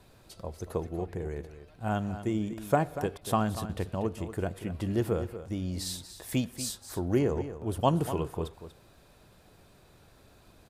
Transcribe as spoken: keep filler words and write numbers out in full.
of the Cold War period. And the fact that science and technology could actually deliver these feats for real was wonderful, of course.